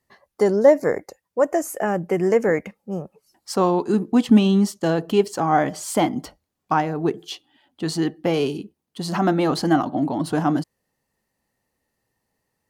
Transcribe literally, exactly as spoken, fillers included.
Delivered. What does uh, delivered mean? So, which means the gifts are sent by a witch. 就是被，就是他们没有圣诞老公公，所以他们